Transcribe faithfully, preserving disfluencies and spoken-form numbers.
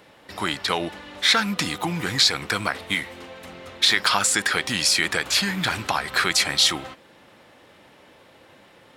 贵州山地公园省的美玉，是喀斯特地学的天然百科全书。